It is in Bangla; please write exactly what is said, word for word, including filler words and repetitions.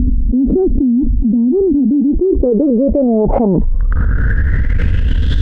ঈশা সিং দারুণভাবে রুপির পদক জিতে নিয়েছেন।